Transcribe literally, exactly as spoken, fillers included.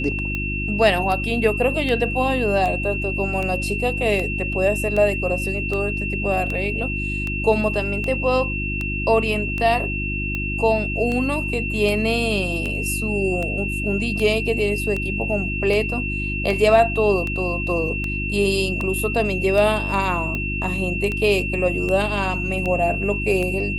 Bueno, Joaquín, yo creo que yo te puedo ayudar, tanto como la chica que te puede hacer la decoración y todo este tipo de arreglos, como también te puedo orientar con uno que tiene su, un, un D J que tiene su equipo completo. Él lleva todo, todo, todo. Y incluso también lleva a, a gente que, que lo ayuda a mejorar lo que es el